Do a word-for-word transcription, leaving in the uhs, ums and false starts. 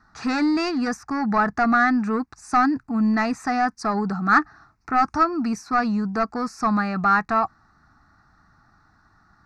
खेलले यसको वर्तमान रूप सन् उन्नाइस सय चौधमा प्रथम विश्वयुद्धको समयबाट